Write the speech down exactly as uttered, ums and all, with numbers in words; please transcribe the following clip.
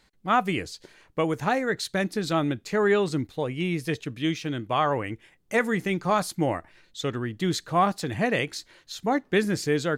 Obvious, but with higher expenses on materials, employees, distribution, and borrowing, everything costs more. So to reduce costs and headaches, smart businesses are